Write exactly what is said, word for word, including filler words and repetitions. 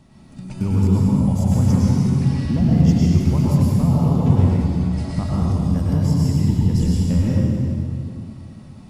Heureusement, en ce voyage, la neige et le froid ne sont pas en problème. Par contre, la tasse et l'éducation, elle,